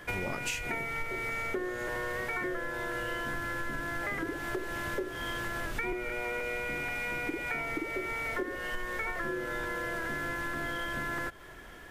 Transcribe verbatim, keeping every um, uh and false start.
watch you.